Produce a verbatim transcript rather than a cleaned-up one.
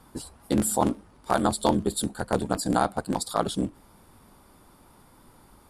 in von Palmerston bis zum Kakadu-Nationalpark im australischen